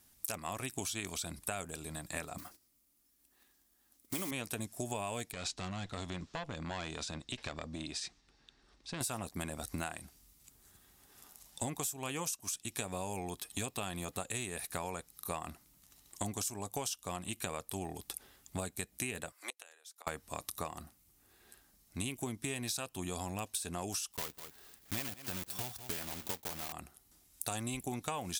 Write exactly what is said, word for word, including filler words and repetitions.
Tämä on Riku Siivosen täydellinen elämä. Minun mieltäni kuvaa oikeastaan aika hyvin Pave Maijasen Ikävä biisi. Sen sanat menevät näin. Onko sulla joskus ikävä ollut jotain, jota ei ehkä olekaan? Onko sulla koskaan ikävä tullut, vaikka et tiedä, mitä edes kaipaatkaan? Niin kuin pieni satu, johon lapsena uskoit, menettänyt hohteen on kokonaan. Tai niin kuin kaunis